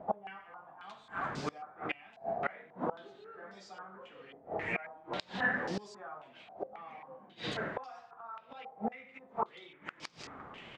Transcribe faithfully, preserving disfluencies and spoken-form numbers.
going out around the house without the gas, right? But give me a sign of maturity. We'll see how long. Um, but, uh, like, make it for eight.